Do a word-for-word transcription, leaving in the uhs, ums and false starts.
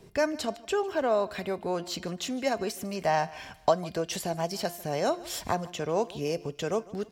감 접종하러 가려고 지금 준비하고 있습니다. 언니도 주사 맞으셨어요? 아무쪼록 예 모쪼록 무